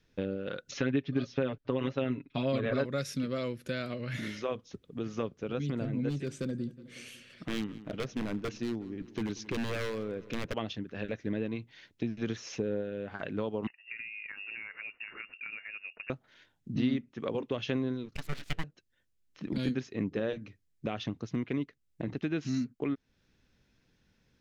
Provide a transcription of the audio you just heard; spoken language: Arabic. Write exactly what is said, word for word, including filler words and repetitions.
آه، السنه دي بتدرس فيها يعتبر مثلا حوار بقى مجالات ورسم كت- بقى وبتاع بالظبط بالظبط الرسم مميتة مميتة الهندسي. السنة دي. امم الرسم الهندسي، وبتدرس كيمياء، والكيمياء طبعا عشان بتأهلك لمدني. بتدرس آه، اللي هو برمجة. دي امم. بتبقى برضو عشان القسم الفرد. ايوه. وبتدرس إنتاج، ده عشان قسم ميكانيكا. يعني أنت بتدرس امم. كل